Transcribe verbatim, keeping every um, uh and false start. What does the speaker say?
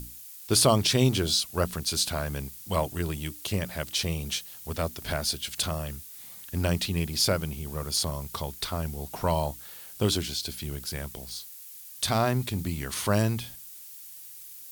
The song Changes references time, and, well, really, you can't have change without the passage of time. In nineteen eighty-seven, he wrote a song called Time Will Crawl. Those are just a few examples. Time can be your friend,